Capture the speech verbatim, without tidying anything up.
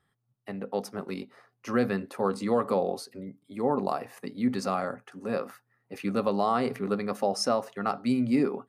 and ultimately driven towards your goals in your life that you desire to live. If you live a lie, if you're living a false self, you're not being you.